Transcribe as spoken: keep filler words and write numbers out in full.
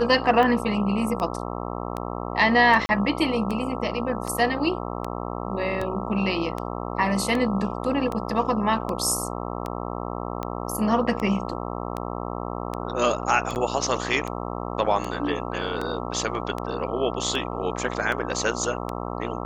ده كرهني في الانجليزي فترة. انا حبيت الانجليزي تقريبا في ثانوي و- وكلية، علشان الدكتور اللي كنت باخد معاه كورس، بس النهارده كرهته. آه، ع- هو حصل خير طبعا، لان آه، بسبب الد- هو بصي، هو بشكل عام الاساتذه ليهم